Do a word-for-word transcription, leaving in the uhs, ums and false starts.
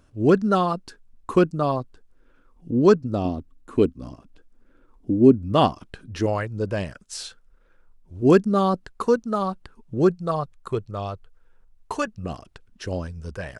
Would not, could not, would not, could not, would not join the dance. Would not, could not, would not, could not, could not join the dance.